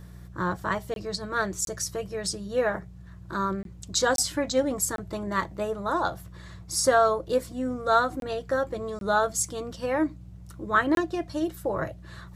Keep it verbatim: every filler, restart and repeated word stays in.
uh, five figures a month, six figures a year, um, just for doing something that they love. So if you love makeup and you love skincare, why not get paid for it?